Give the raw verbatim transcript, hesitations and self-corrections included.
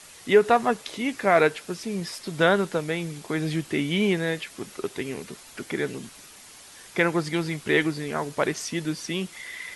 E eu tava aqui, cara, tipo assim, estudando também coisas de U T I, né? Tipo, eu tenho, tô, tô querendo, querendo conseguir uns empregos em algo parecido, assim.